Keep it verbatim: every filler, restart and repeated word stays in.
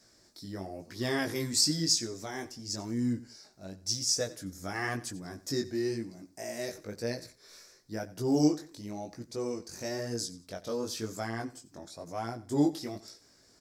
qui ont bien réussi sur vingt, ils ont eu euh, dix-sept ou vingt, ou un T B, ou un R peut-être. Il y a d'autres qui ont plutôt treize ou quatorze sur vingt, donc ça va. D'autres qui ont